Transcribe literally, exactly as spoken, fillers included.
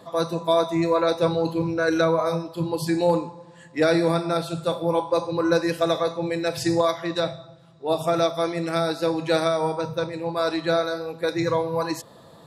حق تقاته ولا تموتن إلا وأنتم مسلمون. يا أيها الناس اتقوا ربكم الذي خلقكم من نفس واحدة وخلق منها زوجها وبث منهما رجالا كثيرا ونساء